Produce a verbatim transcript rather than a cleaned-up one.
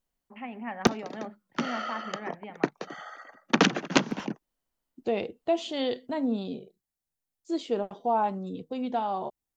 看一看，然后有那种线上刷题的软件吗？对，但是那你自学的话，你会遇到